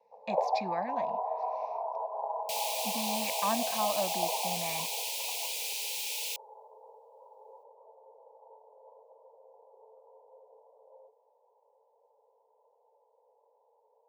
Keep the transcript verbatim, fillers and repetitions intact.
it's too early. The on-call O B came in.